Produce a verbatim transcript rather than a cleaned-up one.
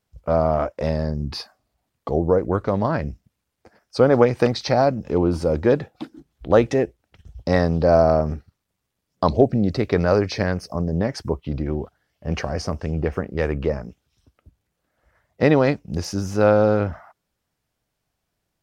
uh, and go write work on mine. So anyway, thanks, Chad. It was uh, good. Liked it. And um, I'm hoping you take another chance on the next book you do and try something different yet again. Anyway, this is... Uh,